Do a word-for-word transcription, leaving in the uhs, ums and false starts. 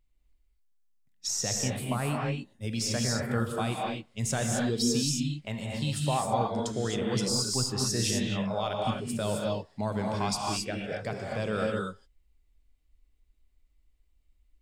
second fight, maybe second or third fight inside the U F C, and, and he fought Marvin Vettori, and it was a split decision. A lot of people felt Marvin possibly got the, got the better